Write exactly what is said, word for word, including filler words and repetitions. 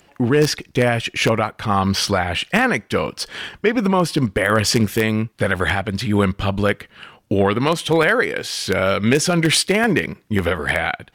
risk-show.com slash anecdotes. Maybe the most embarrassing thing that ever happened to you in public, or the most hilarious uh, misunderstanding you've ever had.